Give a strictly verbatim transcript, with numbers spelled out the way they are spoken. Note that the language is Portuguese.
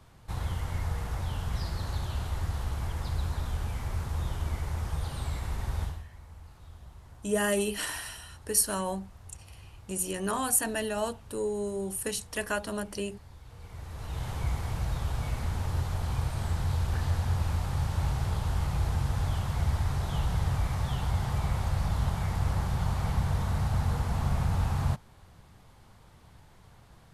E aí, o pessoal dizia, nossa, é melhor tu fech- trancar tua matrícula.